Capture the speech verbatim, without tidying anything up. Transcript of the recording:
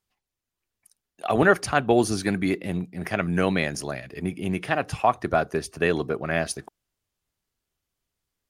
I wonder if Todd Bowles is going to be in, in kind of no man's land. And he, and he kind of talked about this today a little bit when I asked the